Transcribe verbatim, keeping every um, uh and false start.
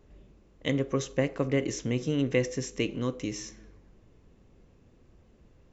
and the prospect of that is making investors take notice